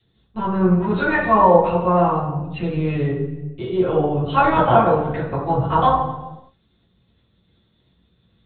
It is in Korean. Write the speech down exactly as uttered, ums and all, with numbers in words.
나는 그중에서 가장 제일 이, 어, 사유하다라고 느꼈던 건 아담?